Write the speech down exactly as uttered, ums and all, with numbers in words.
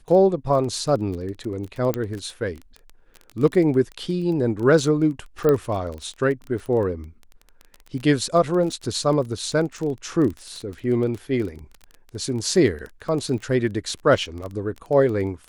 called upon suddenly to encounter his fate, looking with keen and resolute profile straight before him. He gives utterance to some of the central truths of human feeling, the sincere, concentrated expression of the recoiling